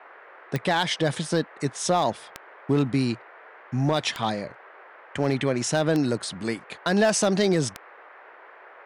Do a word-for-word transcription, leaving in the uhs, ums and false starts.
the cash deficit itself will be much higher. twenty twenty-seven looks bleak. Unless something is